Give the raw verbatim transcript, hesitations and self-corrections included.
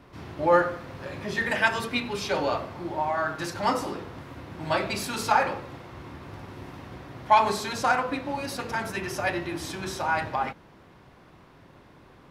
Or, because you're going to have those people show up who are disconsolate, who might be suicidal. The problem with suicidal people is sometimes they decide to do suicide by